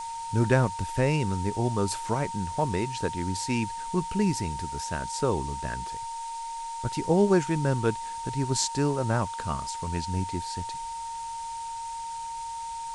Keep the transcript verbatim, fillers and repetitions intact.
No doubt the fame and the almost frightened homage that he received were pleasing to the sad soul of Dante. But he always remembered that he was still an outcast from his native city.